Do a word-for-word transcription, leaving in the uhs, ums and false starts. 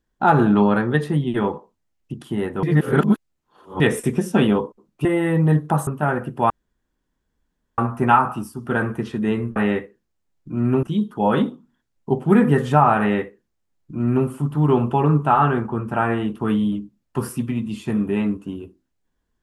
Allora, invece io ti chiedo, diresti, che so io, che nel passato, tipo antenati, super antecedenti, non ti tuoi, oppure viaggiare in un futuro un po' lontano e incontrare i tuoi possibili discendenti.